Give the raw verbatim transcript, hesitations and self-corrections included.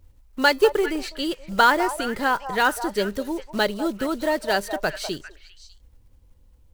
మధ్యప్రదేశ్కి బారాసింఘా రాష్ట్ర జంతువు మరియు దూధ్రాజ్ రాష్ట్ర పక్షి.